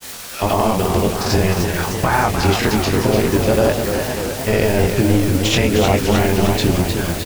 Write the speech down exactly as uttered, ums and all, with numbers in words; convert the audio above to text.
um, saying, wow, he's trying to avoid that, and you change your life right onto